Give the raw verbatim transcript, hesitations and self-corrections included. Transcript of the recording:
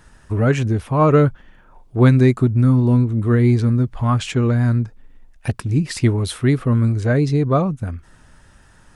grudged the father when they could no longer graze on the pasture land. At least he was free from anxiety about them.